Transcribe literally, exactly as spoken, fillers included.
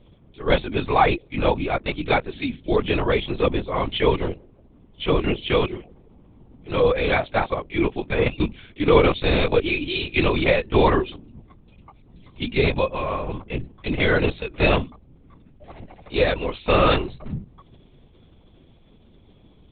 the rest of his life. You know, he I think he got to see four generations of his um children, children's children. You know, and that's that's a beautiful thing. You know what I'm saying? But he, he you know, he had daughters. He gave a um an inheritance to them. He had more sons.